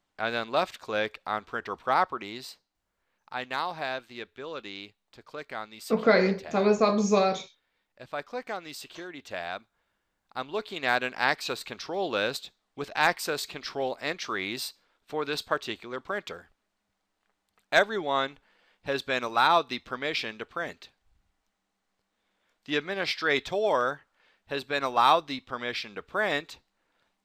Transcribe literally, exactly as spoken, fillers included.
and then left click on printer properties, I now have the ability to click on the security tab. Estavas a abusar. If I click on the security tab, I'm looking at an access control list with access control entries for this particular printer. Everyone has been allowed the permission to print. The administrator has been allowed the permission to print,